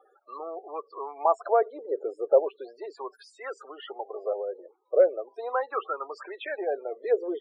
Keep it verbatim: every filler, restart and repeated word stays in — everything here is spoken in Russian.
Ну, вот Москва гибнет из-за того, что здесь вот все с высшим образованием. Правильно? Ну, ты не найдешь, наверное, москвича реально без высшего